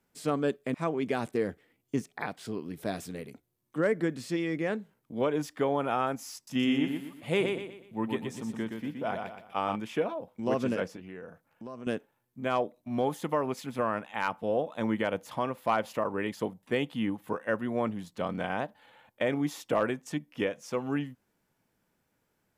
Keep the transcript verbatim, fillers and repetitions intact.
Summit and how we got there is absolutely fascinating. Greg, good to see you again. What is going on, Steve? Hey, we're getting, we're getting some, some good, good feedback, feedback on the show. Loving which is it. Nice to hear. Loving it. Now, most of our listeners are on Apple, and we got a ton of five-star ratings, so thank you for everyone who's done that. And we started to get some reviews.